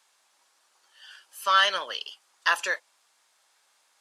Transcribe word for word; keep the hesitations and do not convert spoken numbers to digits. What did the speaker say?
Finally, after